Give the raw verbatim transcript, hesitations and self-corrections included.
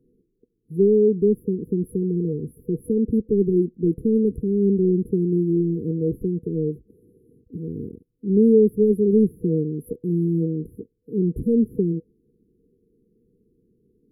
very different from someone else. For some people, they, they turn the calendar into a new year and they think of uh, New Year's resolutions and intentions.